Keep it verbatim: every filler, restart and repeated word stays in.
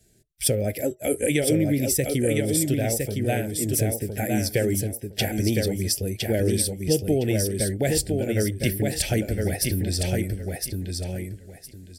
So like, uh, you know, so only like, really Sekiro uh, uh, stood out from that in the sense that that is very Japanese, obviously, whereas Bloodborne is very Western, but a very different type of Western design.